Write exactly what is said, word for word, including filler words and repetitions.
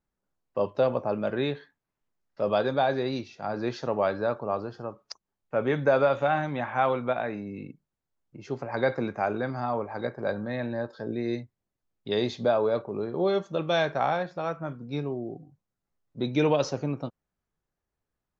فبتهبط على المريخ. فبعدين بقى عايز يعيش، عايز يشرب وعايز ياكل وعايز يشرب. فبيبدأ بقى فاهم يحاول بقى ي... يشوف الحاجات اللي اتعلمها والحاجات العلمية اللي هي تخليه إيه، يعيش بقى وياكل وي- ويفضل بقى يتعايش لغاية ما بتجيله بتجيله بقى سفينة